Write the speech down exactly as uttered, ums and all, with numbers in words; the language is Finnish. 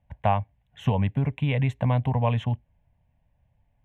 Suomi pyrkii edistämään turvallisuutta